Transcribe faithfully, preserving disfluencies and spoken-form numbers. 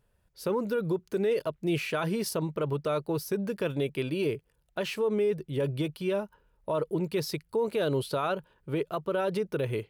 समुद्रगुप्त ने अपनी शाही संप्रभुता को सिद्ध करने के लिए अश्वमेध यज्ञ किया और उनके सिक्कों के अनुसार वे अपराजित रहे।